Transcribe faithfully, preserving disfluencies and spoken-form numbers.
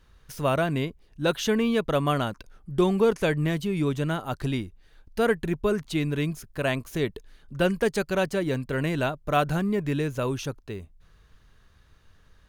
स्वाराने लक्षणीय प्रमाणात डोंगर चढण्याची योजना आखली, तर ट्रिपल चेनरिंग्स क्रँकसेट दंतचक्राच्या यंत्रणेला प्राधान्य दिले जाऊ शकते.